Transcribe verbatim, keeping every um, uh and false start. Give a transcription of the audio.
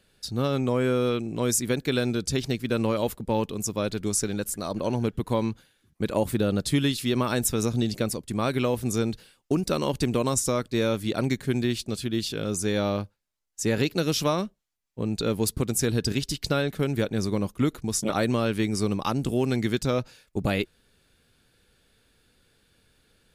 Ne, neue, neues Eventgelände, Technik wieder neu aufgebaut und so weiter. Du hast ja den letzten Abend auch noch mitbekommen, mit auch wieder natürlich, wie immer, ein, zwei Sachen, die nicht ganz optimal gelaufen sind. Und dann auch dem Donnerstag, der wie angekündigt natürlich äh, sehr, sehr regnerisch war und äh, wo es potenziell hätte richtig knallen können. Wir hatten ja sogar noch Glück, mussten ja. einmal wegen so einem androhenden Gewitter, wobei